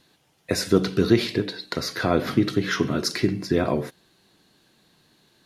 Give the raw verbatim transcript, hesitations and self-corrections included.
Es wird berichtet, dass Karl Friedrich schon als Kind sehr auf